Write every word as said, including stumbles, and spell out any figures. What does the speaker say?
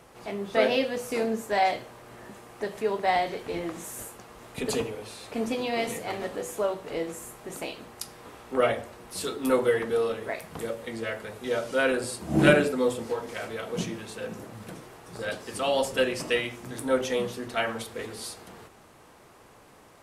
And Behave assumes that the fuel bed is continuous, continuous, yeah. and that the slope is the same. Right. So no variability. Right. Yep. Exactly. Yeah. That is that is the most important caveat. What she just said is that it's all steady state. There's no change through time or space.